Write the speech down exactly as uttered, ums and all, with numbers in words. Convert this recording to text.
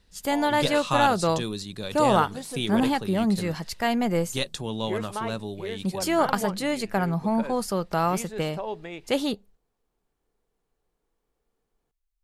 四天王ラジオクラウド、今日はななひゃくよんじゅうはちかいめです。日曜朝じゅうじからの本放送と合わせて、ぜひ